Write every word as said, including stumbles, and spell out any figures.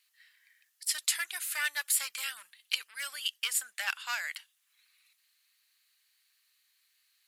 So turn your frown upside down. It really isn't that hard.